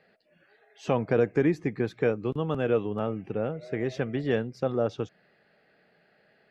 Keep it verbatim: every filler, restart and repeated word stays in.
Són característiques que, d'una manera o d'una altra, segueixen vigents en la societat.